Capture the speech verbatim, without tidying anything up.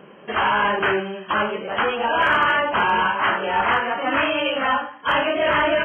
나는 아기들 아기가 아기야 아기야 편이가 아기들 아기가